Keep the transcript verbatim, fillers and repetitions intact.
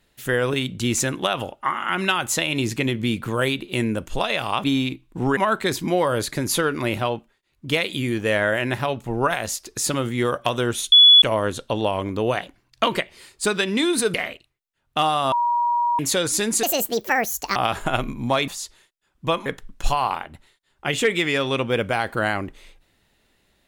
fairly decent level. I'm not saying he's going to be great in the playoff. Be Marcus Morris can certainly help get you there and help rest some of your other stars along the way. Okay, so the news of the day. Uh, and so since this is the first uh, uh, Mike's but pod, I should give you a little bit of background.